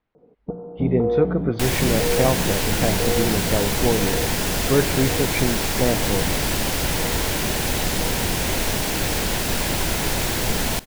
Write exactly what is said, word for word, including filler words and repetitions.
He then took a position at Caltech in Pasadena, California, first researching plant growth.